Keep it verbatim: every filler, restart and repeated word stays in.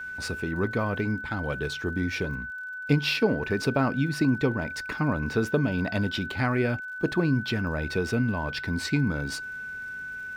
philosophy regarding power distribution. In short, it's about using direct current as the main energy carrier between generators and large consumers.